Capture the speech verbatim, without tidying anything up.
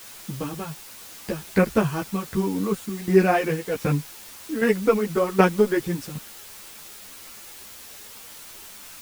बाबा, डाक्टर त हातमा ठुलो सुई लिएर आइरहेका छन्। यो एकदमै डरलाग्दो देखिन्छ।